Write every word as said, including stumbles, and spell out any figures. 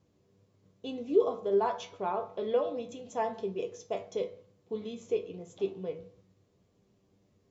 in view of the large crowd a long waiting time can be expected police said in a statement